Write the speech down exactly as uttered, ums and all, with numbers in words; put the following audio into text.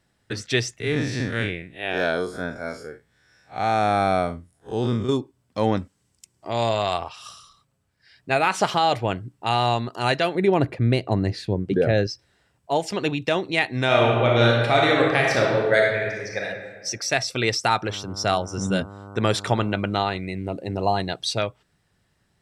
It was just it was just great. Yeah, yeah, it was fantastic. Uh, Golden Boot, Owen. Oh, now that's a hard one. Um, and I don't really want to commit on this one because yeah. ultimately we don't yet know whether Claudio Repetto or Greg Newton is going to successfully establish themselves as the, the most common number nine in the in the lineup. So